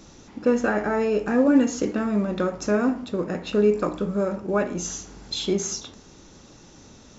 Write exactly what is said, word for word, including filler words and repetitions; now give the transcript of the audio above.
because I, I, I want to sit down with my daughter to actually talk to her what is she's